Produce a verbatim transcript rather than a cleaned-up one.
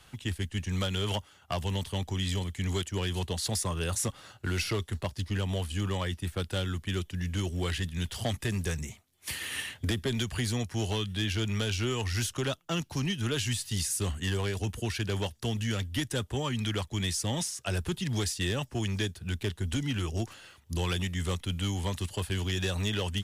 qui effectue une manœuvre avant d'entrer en collision avec une voiture arrivant en sens inverse. Le choc particulièrement violent a été fatal. Le pilote du deux roues âgé d'une trentaine d'années. Des peines de prison pour des jeunes majeurs jusque-là inconnus de la justice. Il leur est reproché d'avoir tendu un guet-apens à une de leurs connaissances, à la Petite Boissière, pour une dette de quelques deux mille euros. Dans la nuit du vingt-deux au vingt-trois février dernier, leur victime